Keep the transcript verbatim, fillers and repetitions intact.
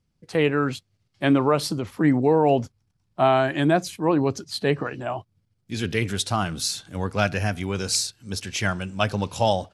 dictators and the rest of the free world. Uh, and that's really what's at stake right now. These are dangerous times, and we're glad to have you with us, Mister Chairman. Michael McCaul,